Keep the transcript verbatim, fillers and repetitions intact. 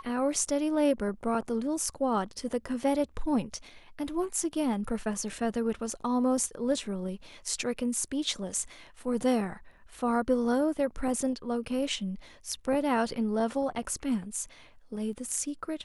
Our steady labor brought the little squad to the coveted point, and once again Professor Featherwit was almost literally stricken speechless, for there, far below their present location, spread out in level expanse, lay the secret